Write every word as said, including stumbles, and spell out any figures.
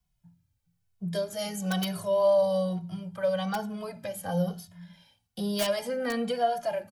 Entonces manejo mm, programas muy pesados y a veces me han llegado hasta